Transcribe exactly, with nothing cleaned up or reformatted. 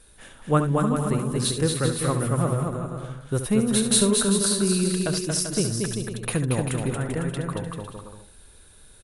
When one thing is different from another, the things so conceived as distinct cannot be identical.